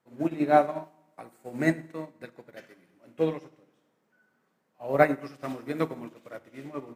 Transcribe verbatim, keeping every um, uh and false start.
muy ligado al fomento del cooperativismo, en todos los sectores. Ahora incluso estamos viendo cómo el cooperativismo evoluciona